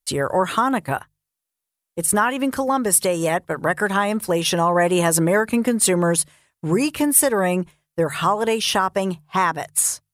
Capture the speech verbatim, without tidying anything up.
year, or Hanukkah. It's not even Columbus Day yet, but record high inflation already has American consumers reconsidering their holiday shopping habits.